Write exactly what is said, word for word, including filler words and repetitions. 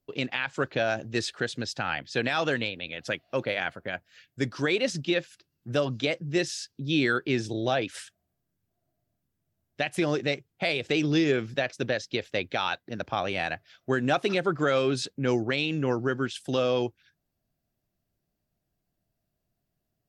in Africa this Christmas time. So now they're naming it. It's like, okay, Africa, the greatest gift they'll get this year is life. That's the only they. Hey, if they live, that's the best gift they got in the Pollyanna, where nothing ever grows, no rain nor rivers flow.